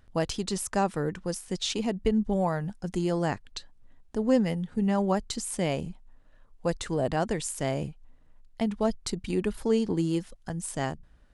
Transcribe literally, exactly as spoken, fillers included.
What he discovered was that she had been born of the elect, the women who know what to say, what to let others say, and what to beautifully leave unsaid.